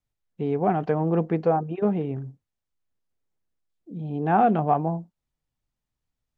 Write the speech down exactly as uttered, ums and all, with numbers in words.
Y bueno, tengo un grupito de amigos y, y nada, nos vamos